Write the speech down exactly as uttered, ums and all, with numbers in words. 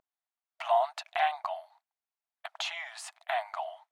Blunt angle. Obtuse angle.